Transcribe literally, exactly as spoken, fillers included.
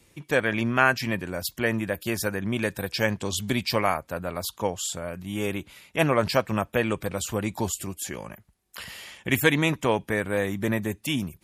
l'immagine della splendida chiesa del milletrecento sbriciolata dalla scossa di ieri e hanno lanciato un appello per la sua ricostruzione. Riferimento per i benedettini.